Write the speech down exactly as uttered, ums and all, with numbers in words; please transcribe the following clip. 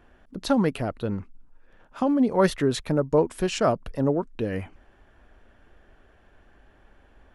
But tell me, Captain, how many oysters can a boat fish up in a workday?